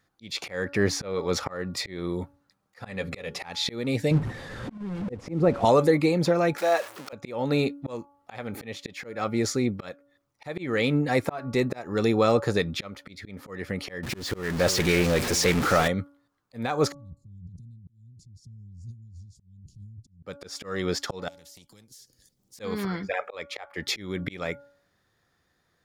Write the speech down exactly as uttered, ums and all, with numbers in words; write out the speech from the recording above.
each character, so it was hard to kind of get attached to anything. It seems like all of their games are like that, but the only, well, I haven't finished Detroit, obviously, but Heavy Rain, I thought, did that really well because it jumped between four different characters who were investigating like the same crime. And that was... But the story was told out of sequence. So, mm. for example, like chapter two would be like